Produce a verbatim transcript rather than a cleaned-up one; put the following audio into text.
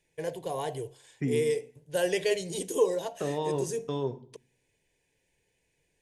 a tu caballo, Sí, eh, darle cariñito, ¿verdad? todo, Entonces, todo.